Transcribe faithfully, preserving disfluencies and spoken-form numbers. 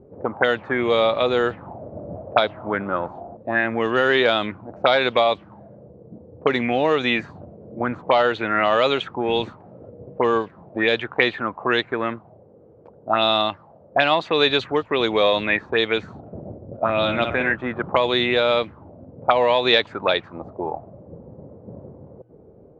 compared to uh, other type windmills. And we're very um, excited about putting more of these wind spires in our other schools for the educational curriculum. Uh, and also they just work really well, and they save us uh, enough energy to probably uh, power all the exit lights in the school.